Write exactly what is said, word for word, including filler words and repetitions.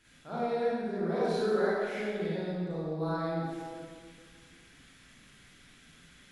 I am the resurrection and the life.